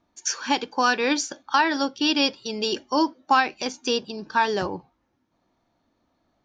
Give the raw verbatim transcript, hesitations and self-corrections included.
Its headquarters are located in the Oak Park estate in Carlow.